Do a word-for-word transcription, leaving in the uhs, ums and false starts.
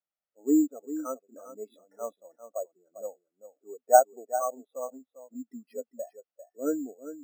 believes of the Constant Council on Fighting Unknown. Through adaptable problem solving, we do just that. Learn more.